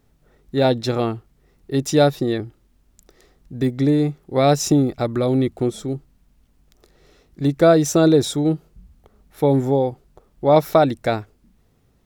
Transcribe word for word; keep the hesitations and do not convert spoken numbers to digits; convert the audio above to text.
Yajiran etiafin degle waasin ablaonikunso lika isan lesu fonvo waafalika